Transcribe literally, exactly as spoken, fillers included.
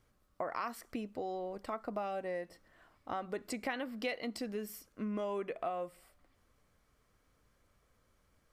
or ask people, talk about it. Um, but to kind of get into this mode of